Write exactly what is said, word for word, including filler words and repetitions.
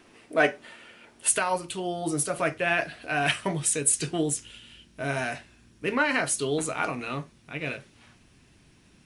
like styles of tools and stuff like that. Uh, I almost said stools. Uh, they might have stools. I don't know. I gotta